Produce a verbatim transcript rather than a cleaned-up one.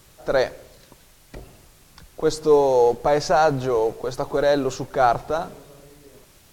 tre. Questo paesaggio, questo acquerello su carta